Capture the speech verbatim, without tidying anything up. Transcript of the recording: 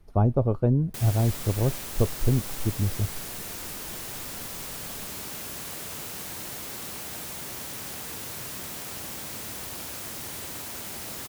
Weitere Rennen erreichte Ross Top-Ten-Ergebnisse.